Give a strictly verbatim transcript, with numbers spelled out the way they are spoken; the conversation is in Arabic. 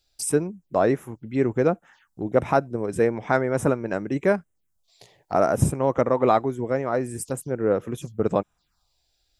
السن ضعيف وكبير وكده، وجاب حد زي محامي مثلا من امريكا، على اساس ان هو كان راجل عجوز وغني وعايز يستثمر فلوسه في بريطانيا.